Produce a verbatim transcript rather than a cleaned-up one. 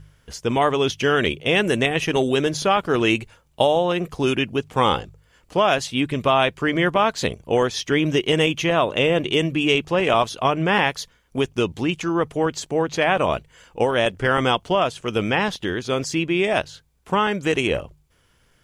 The Marvelous Journey, and the National Women's Soccer League, all included with Prime. Plus, you can buy Premier Boxing or stream the N H L and N B A playoffs on Max with the Bleacher Report Sports add-on, or add Paramount Plus for the Masters on C B S. Prime Video.